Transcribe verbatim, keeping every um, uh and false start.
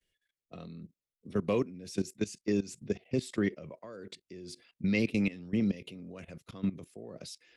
um, verboten. This is this is the history of art, is making and remaking what have come before us.